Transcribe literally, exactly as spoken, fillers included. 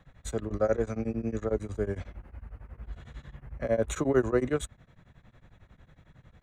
celulares, ni radios de eh, two-way radios